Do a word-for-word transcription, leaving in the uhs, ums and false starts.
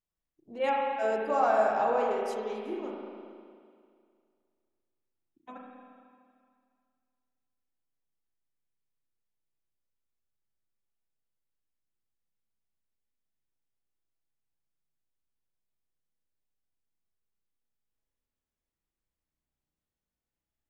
D'ailleurs, euh, toi, euh, Hawaï, tu irais y vivre? Ah ouais.